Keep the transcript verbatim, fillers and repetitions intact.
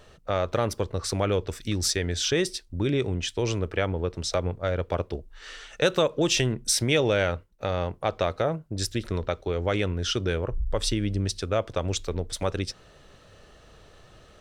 транспортных самолетов Ил семьдесят шесть были уничтожены прямо в этом самом аэропорту. Это очень смелая э, атака, действительно такой военный шедевр, по всей видимости, да, потому что, ну, посмотрите.